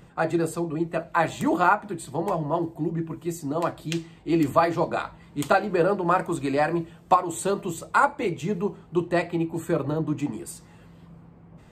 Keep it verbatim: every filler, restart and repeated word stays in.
A direção do Inter agiu rápido, disse, vamos arrumar um clube, porque senão aqui ele vai jogar. E tá liberando o Marcos Guilherme para o Santos a pedido do técnico Fernando Diniz.